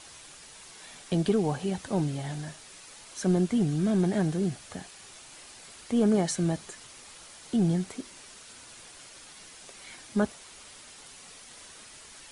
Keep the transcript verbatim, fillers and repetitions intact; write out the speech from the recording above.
En gråhet omger henne, som en dimma men ändå inte. Det är mer som ett ingenting. Mat-